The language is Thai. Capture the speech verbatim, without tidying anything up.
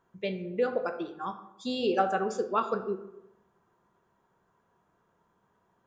เป็นเรื่องปกติเนาะที่เราจะรู้สึกว่าคนอื่น